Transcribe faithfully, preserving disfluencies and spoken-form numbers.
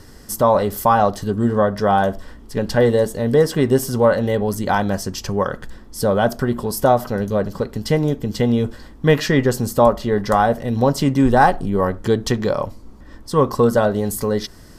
install a file to the root of our drive. It's going to tell you this, and basically this is what enables the iMessage to work. So that's pretty cool stuff. I'm going to go ahead and click continue, continue. Make sure you just install it to your drive, and once you do that, you are good to go. So we'll close out of the installation.